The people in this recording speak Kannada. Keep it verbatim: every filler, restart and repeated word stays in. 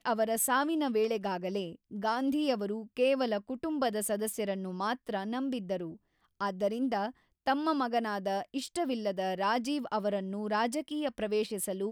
ಅವರ ಸಾವಿನ ವೇಳೆಗಾಗಲೇ, ಗಾಂಧಿಯವರು ಕೇವಲ ಕುಟುಂಬದ ಸದಸ್ಯರನ್ನು ಮಾತ್ರ ನಂಬಿದ್ದರು, ಆದ್ದರಿಂದ ತಮ್ಮ ಮಗನಾದ ಇಷ್ಟವಿಲ್ಲದ ರಾಜೀವ್ ಅವರನ್ನು ರಾಜಕೀಯ ಪ್ರವೇಶಿಸಲು